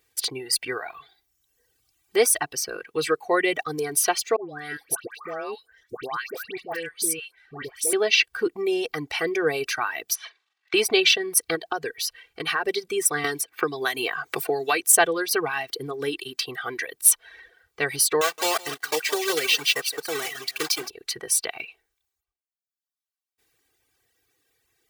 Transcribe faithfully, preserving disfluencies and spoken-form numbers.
News Bureau. This episode was recorded on the ancestral lands of the Crow, Waspy, Salish, Kootenai, and Pend Oreille tribes. These nations and others inhabited these lands for millennia before white settlers arrived in the late eighteen hundreds. Their historical and cultural relationships with the land continue to this day.